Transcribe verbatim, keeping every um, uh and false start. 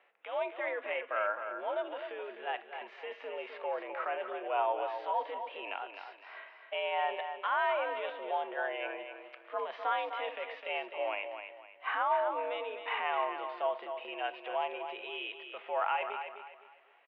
Going through your paper, one of the foods that consistently scored incredibly well was salted peanuts. And I am just wondering, from a scientific standpoint, how many pounds of salted peanuts do I need to eat before I be...